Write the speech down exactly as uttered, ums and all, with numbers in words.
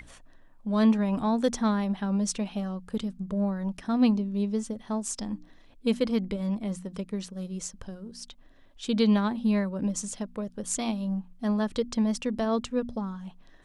wondering all the time how Mister Hale could have borne coming to revisit Helston, if it had been as the vicar's lady supposed. She did not hear what Missus Hepworth was saying, and left it to Mister Bell to reply,